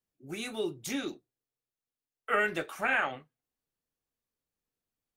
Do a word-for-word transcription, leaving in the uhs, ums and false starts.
we will do earn the crown